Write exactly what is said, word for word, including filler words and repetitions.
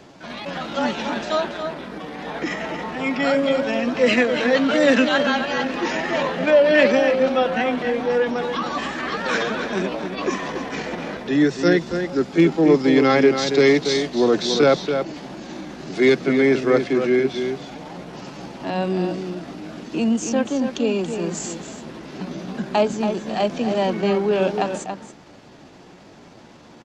Thank you, thank you, thank you. Very, very much. Thank you very much. Do you think the people of the United States will accept Vietnamese refugees? Um, in certain cases, I think, I think that they will accept.